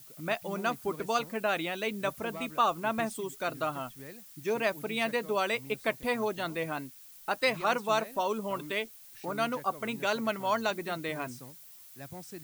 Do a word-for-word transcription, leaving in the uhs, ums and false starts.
ਮੈਂ ਉਹਨਾਂ ਫੁੱਟਬਾਲ ਖਿਡਾਰੀਆਂ ਲਈ ਨਫ਼ਰਤ ਦੀ ਭਾਵਨਾ ਮਹਿਸੂਸ ਕਰਦਾ ਹਾਂ ਜੋ ਰੈਫਰੀਆਂ ਦੇ ਦੁਆਲੇ ਇਕੱਠੇ ਹੋ ਜਾਂਦੇ ਹਨ ਅਤੇ ਹਰ ਵਾਰ ਫਾਉਲ ਹੋਣ ਤੇ ਉਹਨਾਂ ਨੂੰ ਆਪਣੀ ਗੱਲ ਮਨਵਾਉਣ ਲੱਗ ਜਾਂਦੇ ਹਨ।